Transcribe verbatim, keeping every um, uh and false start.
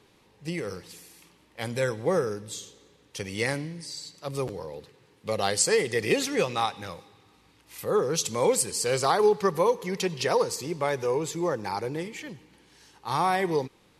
the earth, and their words to the ends of the world. But I say, did Israel not know? First, Moses says, I will provoke you to jealousy by those who are not a nation. I will